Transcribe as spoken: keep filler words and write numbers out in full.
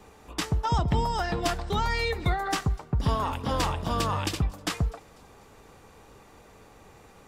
Oh boy, what flavor? Pie, pie, pie.